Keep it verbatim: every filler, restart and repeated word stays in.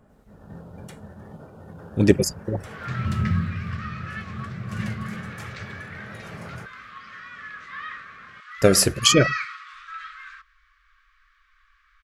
On dépasse pas. Putain, c'est pas cher.